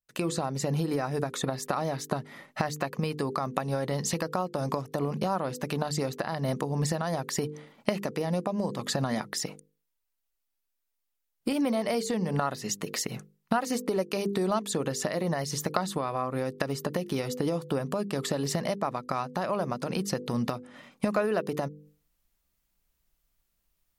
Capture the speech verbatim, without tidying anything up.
kiusaamisen hiljaa hyväksyvästä ajasta, hashtag MeToo-kampanjoiden sekä kaltoinkohtelun ja aroistakin asioista ääneen puhumisen ajaksi, ehkä pian jopa muutoksen ajaksi. Ihminen ei synny narsistiksi. Narsistille kehittyy lapsuudessa erinäisistä kasvua vaurioittavista tekijöistä johtuen poikkeuksellisen epävakaa tai olematon itsetunto, jonka ylläpitä